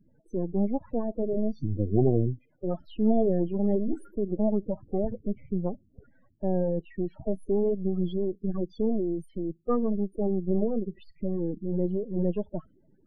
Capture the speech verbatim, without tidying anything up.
Euh, bonjour Florent Taloni. Bonjour Marie. Alors tu es euh, journaliste, grand reporter, écrivain. Euh, tu es français d'origine irakienne et c'est pas un détail des moindres puisque euh, la majeure partie